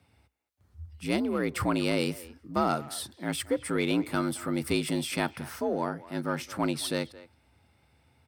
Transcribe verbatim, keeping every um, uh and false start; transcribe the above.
January twenty-eighth, Bugs. Our scripture reading comes from Ephesians chapter four and verse twenty-six.